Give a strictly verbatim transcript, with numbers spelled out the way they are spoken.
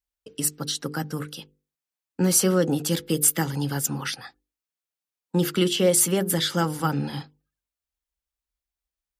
из-под штукатурки. Но сегодня терпеть стало невозможно. Не включая свет, зашла в ванную.